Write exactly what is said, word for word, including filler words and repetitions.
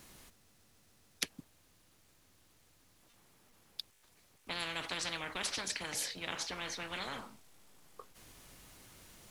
And I don't know if there's any more questions because you asked them as we went along.